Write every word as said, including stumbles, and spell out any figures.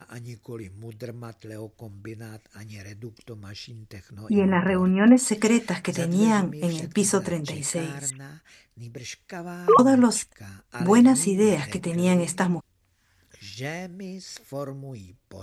Y en las reuniones secretas que tenían en el piso treinta y seis, todas las buenas ideas que tenían estas mujeres